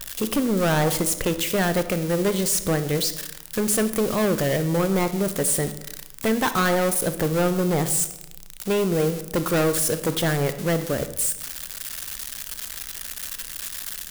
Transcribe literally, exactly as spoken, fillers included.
he can derive his patriotic and religious splendors from something older and more magnificent than the Isles of the Romanesque, namely the groves of the giant redwoods.